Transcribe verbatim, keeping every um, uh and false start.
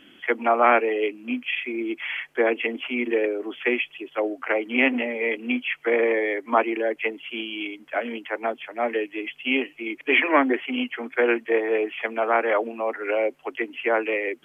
semnalare nici pe agențiile rusești sau ucrainene, nici pe marile agenții internaționale de știri. Deci nu am găsit niciun fel de semnalare a unor potențiale